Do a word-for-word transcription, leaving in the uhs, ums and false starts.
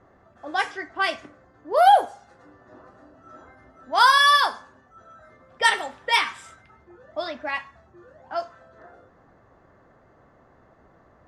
Electric pipe. Woo! Whoa! Gotta go fast. Holy crap. Oh.